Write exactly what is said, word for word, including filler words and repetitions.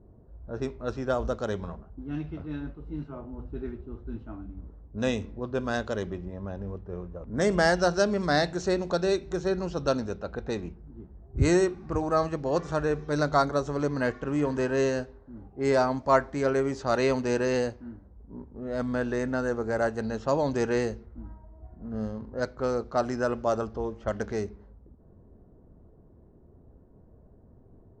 ਅਸੀਂ ਅਸੀਂ ਤਾਂ ਆਪਦਾ ਘਰੇ ਬਣਾਉਣਾ। ਯਾਨੀ ਕਿ ਤੁਸੀਂ ਇਨਸਾਫ ਮੋਰਚੇ ਦੇ ਵਿੱਚ ਉਸ ਦਿਨ ਸ਼ਾਮਿਲ ਨਹੀਂ ਹੋ? ਨਹੀਂ, ਉਹਦੇ ਮੈਂ ਘਰੇ ਬਿਜੀ ਹਾਂ, ਮੈਂ ਨਹੀਂ ਉੱਤੇ ਹੋ ਜਾ ਨਹੀਂ ਮੈਂ ਦੱਸਦਾ ਵੀ ਮੈਂ ਕਿਸੇ ਨੂੰ ਕਦੇ ਕਿਸੇ ਨੂੰ ਸੱਦਾ ਨਹੀਂ ਦਿੱਤਾ ਕਿਤੇ ਵੀ। ਇਹ ਪ੍ਰੋਗਰਾਮ 'ਚ ਬਹੁਤ ਸਾਡੇ ਪਹਿਲਾਂ ਕਾਂਗਰਸ ਵਾਲੇ ਮਿਨਿਸਟਰ ਵੀ ਆਉਂਦੇ ਰਹੇ ਆ, ਇਹ ਆਮ ਪਾਰਟੀ ਵਾਲੇ ਵੀ ਸਾਰੇ ਆਉਂਦੇ ਰਹੇ ਆ, ਐਮ ਐਲ ਏ ਇਹਨਾਂ ਦੇ ਵਗੈਰਾ ਜਿੰਨੇ ਸਭ ਆਉਂਦੇ ਰਹੇ। ਇੱਕ ਅਕਾਲੀ ਦਲ ਬਾਦਲ ਤੋਂ ਛੱਡ ਕੇ